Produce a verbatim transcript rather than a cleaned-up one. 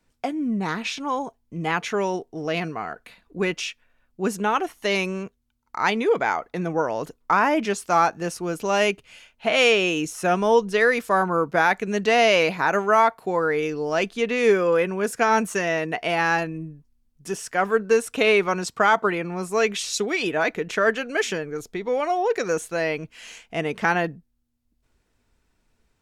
a national natural landmark, which was not a thing I knew about in the world. I just thought this was like, hey, some old dairy farmer back in the day had a rock quarry like you do in Wisconsin and discovered this cave on his property and was like, sweet, I could charge admission because people want to look at this thing. And it kind of